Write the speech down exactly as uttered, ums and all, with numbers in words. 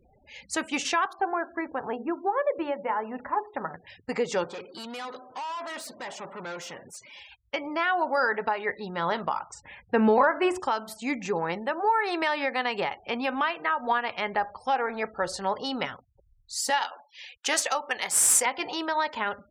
So if you shop somewhere frequently, you want to be a valued customer because you'll get emailed all their special promotions. And now a word about your email inbox. The more of these clubs you join, the more email you're going to get, and you might not want to end up cluttering your personal email. So just open a second email account